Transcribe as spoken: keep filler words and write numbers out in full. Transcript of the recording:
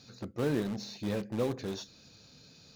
With the brilliance he had noticed